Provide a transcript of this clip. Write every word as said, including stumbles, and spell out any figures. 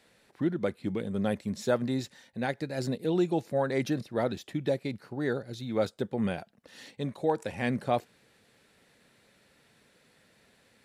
Recruited by Cuba in the nineteen seventies and acted as an illegal foreign agent throughout his two-decade career as a U S diplomat. In court, the handcuffed